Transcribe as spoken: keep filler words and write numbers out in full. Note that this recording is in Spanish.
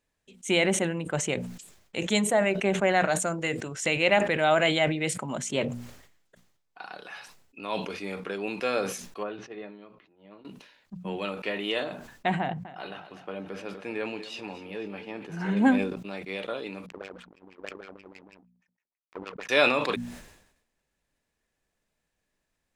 Si eres el único ciego. Eh, ¿Quién sabe qué fue la razón de tu ceguera, pero ahora ya vives como ciego? Ala. No, pues si me preguntas cuál sería mi opinión, o bueno, ¿qué haría? Ajá. Ala, pues para empezar tendría muchísimo miedo. Imagínate estar en medio de una guerra y no poder... O sea, ¿no? Porque